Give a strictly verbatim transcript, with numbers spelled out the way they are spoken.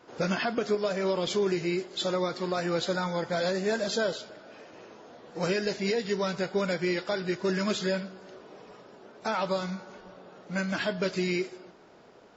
فمحبة الله ورسوله صلوات الله وسلامه وبركاته عليه هي الأساس، وهي التي يجب أن تكون في قلب كل مسلم أعظم من محبة